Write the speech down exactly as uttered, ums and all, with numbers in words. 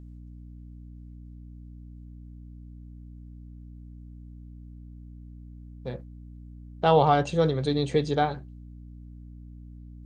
对，但我好像听说你们最近缺鸡蛋。